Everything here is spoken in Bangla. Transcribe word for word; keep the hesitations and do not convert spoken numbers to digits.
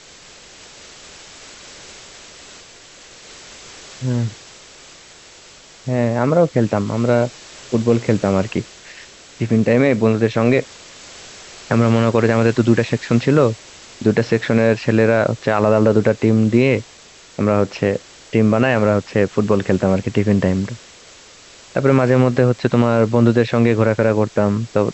হুম। হ্যাঁ, আমরাও খেলতাম, আমরা ফুটবল খেলতাম আর কি টিফিন টাইমে বন্ধুদের সঙ্গে। আমরা মনে করি যে আমাদের তো দুটা সেকশন ছিল, দুটা সেকশনের ছেলেরা হচ্ছে আলাদা আলাদা দুটা টিম দিয়ে আমরা হচ্ছে টিম বানাই, আমরা হচ্ছে ফুটবল খেলতাম আর কি টিফিন টাইমটা। তারপরে মাঝে মধ্যে হচ্ছে তোমার বন্ধুদের সঙ্গে ঘোরাফেরা করতাম তো।